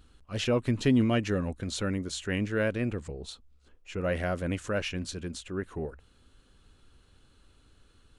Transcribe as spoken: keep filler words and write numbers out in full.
I shall continue my journal concerning the stranger at intervals, should I have any fresh incidents to record.